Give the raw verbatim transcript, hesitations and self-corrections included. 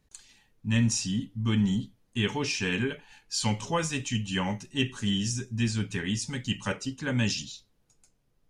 Nancy, Bonnie et Rochelle sont trois étudiantes éprises d'ésotérisme qui pratiquent la magie.